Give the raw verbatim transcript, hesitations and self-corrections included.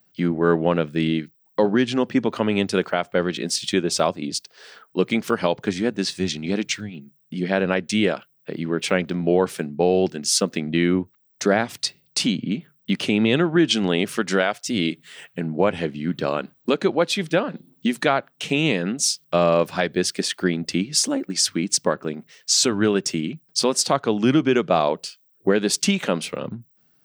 You were one of the original people coming into the Craft Beverage Institute of the Southeast looking for help because you had this vision, you had a dream, you had an idea that you were trying to morph and mold into something new. Draft Tea, you came in originally for Draft Tea, and what have you done? Look at what you've done. You've got cans of hibiscus green tea, slightly sweet, sparkling Cerility. So let's talk a little bit about where this tea comes from